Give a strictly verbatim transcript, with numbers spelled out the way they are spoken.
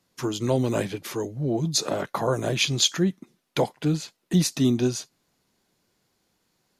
Photographers nominated for awards are Coronation Street, Doctors, EastEnders.